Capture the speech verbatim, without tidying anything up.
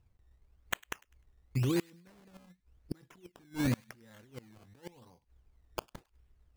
Dwe meno ma tye ki mwono pyera aryo maboro